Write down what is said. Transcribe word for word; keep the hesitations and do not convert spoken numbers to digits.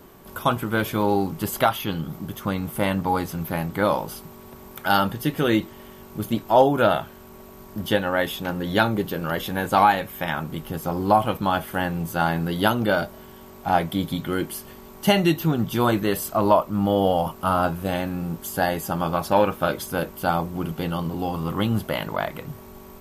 controversial discussion between fanboys and fangirls, um, particularly with the older generation and the younger generation, as I have found, because a lot of my friends uh, in the younger uh, geeky groups tended to enjoy this a lot more uh, than, say, some of us older folks that uh, would have been on the Lord of the Rings bandwagon.